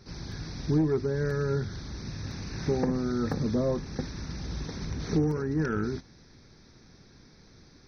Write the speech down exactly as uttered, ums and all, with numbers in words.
We were there for about four years.